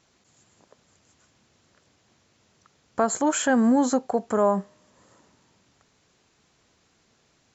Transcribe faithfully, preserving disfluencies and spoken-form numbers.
послушаем музыку про